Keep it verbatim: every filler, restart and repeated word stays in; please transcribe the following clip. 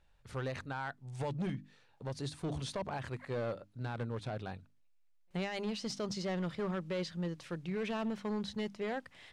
verlegd naar wat nu? Wat is de volgende stap eigenlijk uh, na de Noord-Zuidlijn? Nou ja, in eerste instantie zijn we nog heel hard bezig met het verduurzamen van ons netwerk.